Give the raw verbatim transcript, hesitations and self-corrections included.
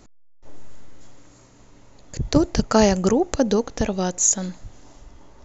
кто такая группа доктор ватсон